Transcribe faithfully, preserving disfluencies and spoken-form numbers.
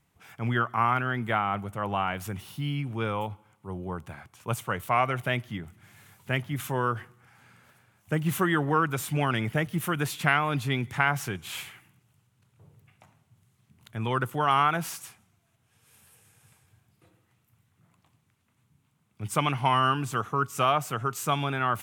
and we are honoring God with our lives, and he will reward that. Let's pray. Father, thank you. Thank you for, thank you for your word this morning. Thank you for this challenging passage. And Lord, if we're honest, when someone harms or hurts us or hurts someone in our